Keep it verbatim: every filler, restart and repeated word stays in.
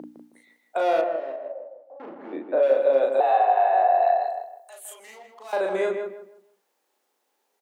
Uh, uh, uh, uh, assumiu claramente